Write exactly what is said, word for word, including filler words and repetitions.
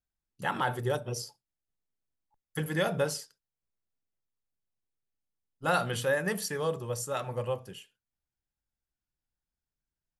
يا عم على الفيديوهات بس. في الفيديوهات بس. لا مش هي نفسي برضه، بس لا ما جربتش.